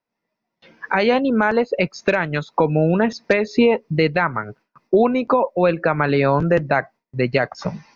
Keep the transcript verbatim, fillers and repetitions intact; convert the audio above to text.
Hay animales extraños como una especie de daman único o el camaleón de Jackson.